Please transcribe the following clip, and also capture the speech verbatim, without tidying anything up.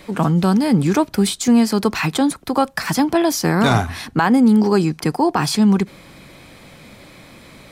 런던은 유럽 도시 중에서도 발전 속도가 가장 빨랐어요. 네. 많은 인구가 유입되고 마실 물이